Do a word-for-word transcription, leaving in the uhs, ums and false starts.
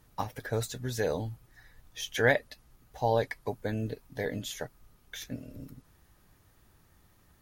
Off the coast of Brazil, Stret Pollock opened their instruction.